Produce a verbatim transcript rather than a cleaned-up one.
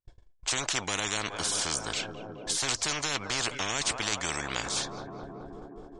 Çünkü Baragan ıssızdır. Sırtında bir ağaç bile görülmez.